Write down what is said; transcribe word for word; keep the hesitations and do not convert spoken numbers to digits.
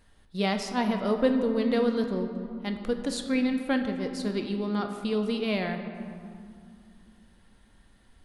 Yes, I have opened the window a little and put the screen in front of it so that you will not feel the air.